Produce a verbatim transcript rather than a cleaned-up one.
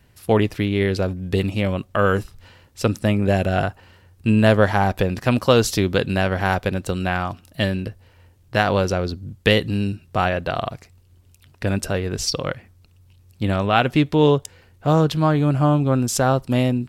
forty-three years I've been here on Earth, something that uh, never happened, come close to, but never happened until now. And that was, I was bitten by a dog. Gonna tell you this story. You know, a lot of people, oh, Jamal, you're going home, going to the South, man,